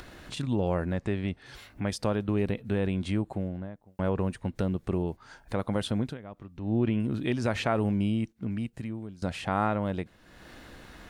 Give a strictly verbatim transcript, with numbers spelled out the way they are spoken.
de lore, né? Teve uma história do, Eren, do Erendil com, né, com o Elrond contando pro... Aquela conversa foi muito legal pro Durin. Eles acharam o, Mi, o Mithril, eles acharam... É legal.